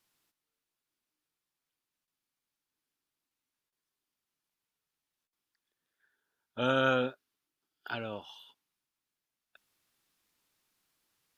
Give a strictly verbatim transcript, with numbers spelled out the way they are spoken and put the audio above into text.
Euh, alors,